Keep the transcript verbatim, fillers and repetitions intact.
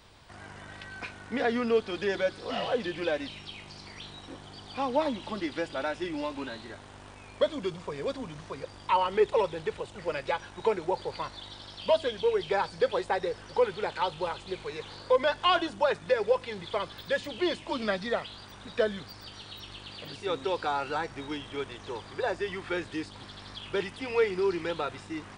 Me and you know today, but why you do like this? How why you can't invest like that? Say you want to go Nigeria? What would they do for you? What would they do for you? Our mates, all of them, they for school for Nigeria. We can't work for fun. Don't say the boy with gas. They for inside there. We can't do like house boy and slave for you. Oh man, all these boys there working in the farm. They should be in school in Nigeria. I tell you. You see your talk, I like the way you do the talk. You be like say you first day school, but the thing where you don't remember, be say